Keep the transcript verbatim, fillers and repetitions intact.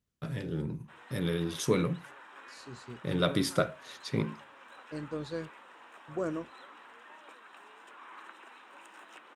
en, en el suelo, Sí, sí. en la Entonces, pista. Sí. entonces, bueno,